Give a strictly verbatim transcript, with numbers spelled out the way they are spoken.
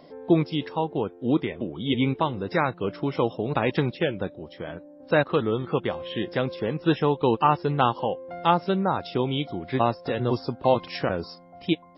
共计超过 五点五亿英镑的价格出售红白证券的股权。在克伦克表示将全资收购阿森纳后，阿森纳球迷组织 Arsenal Support Trust